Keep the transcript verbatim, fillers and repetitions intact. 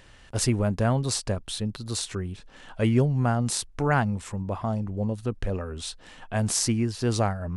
As he went down the steps into the street, a young man sprang from behind one of the pillars and seized his arm.